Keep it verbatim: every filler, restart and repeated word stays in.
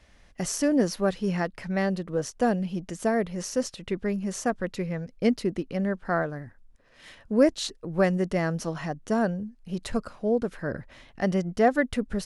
As soon as what he had commanded was done, he desired his sister to bring his supper to him into the inner parlour. Which, when the damsel had done, he took hold of her, and endeavoured to